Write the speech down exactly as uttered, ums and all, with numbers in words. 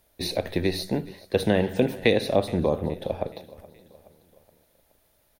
Aktivisten, das nur einen fünf P S Außenbordmotor hat.